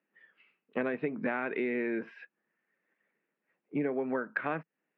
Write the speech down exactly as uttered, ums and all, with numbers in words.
And I think that is, you know, when we're constantly